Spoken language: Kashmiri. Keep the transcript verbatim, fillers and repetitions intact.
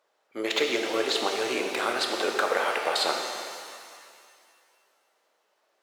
مےٚ چھےٚ ینہٕ وٲلس معیٲری امتحانس متعلق گھبراہٹ باسان۔